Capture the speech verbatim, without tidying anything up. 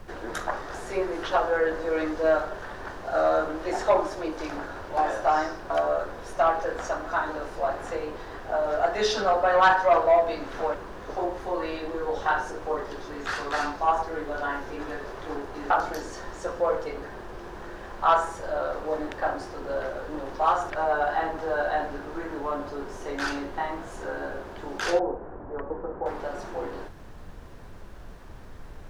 seen each other during the uh, this Homes meeting last yes. time. Uh, started some kind of, let's say, uh, additional bilateral lobbying for. Hopefully, we will have support at least for one cluster, but I think that two countries supporting us uh, when it comes to the new cluster, uh, and uh, and really want to say many thanks uh, to all of you who support us for it.